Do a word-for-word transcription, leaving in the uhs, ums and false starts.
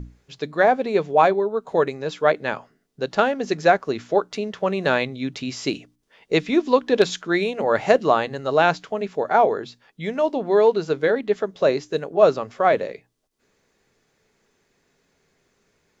The gravity of why we're recording this right now. The time is exactly fourteen twenty-nine U T C. If you've looked at a screen or a headline in the last twenty-four hours, you know the world is a very different place than it was on Friday.